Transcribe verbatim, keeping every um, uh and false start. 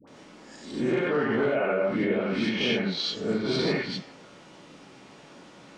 You get very good at it after you get a few chins. It just takes